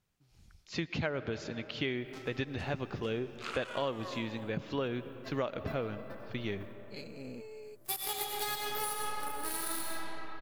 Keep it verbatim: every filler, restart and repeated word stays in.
Two Caribus in a queue, they didn't have a clue that I was using their flu to write a poem for you.